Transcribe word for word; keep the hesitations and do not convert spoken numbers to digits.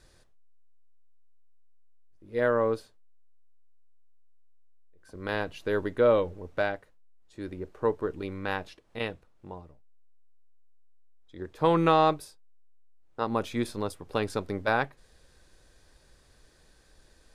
The arrows. Mix and match. There we go. We're back to the appropriately matched amp model. So your tone knobs, not much use unless we're playing something back.